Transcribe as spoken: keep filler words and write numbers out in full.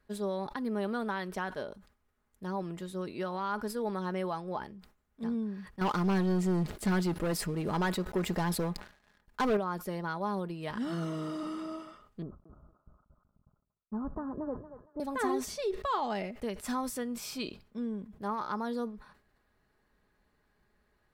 就说啊，你们有没有拿人家的？然后我们就说有啊，可是我们还没玩完。嗯，然后阿嬷真的是超级不会处理，我阿嬷就过去跟他说：“啊，不偌济嘛，我有你啊。”嗯，然后大那个那个对方超气爆哎、欸，对，超生气。嗯，然后阿嬷就说：“